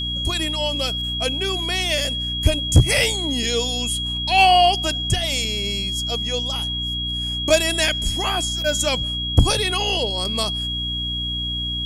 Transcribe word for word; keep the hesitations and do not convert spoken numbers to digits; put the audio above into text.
putting on the, a new man continues all the days of your life. But in that process of putting on,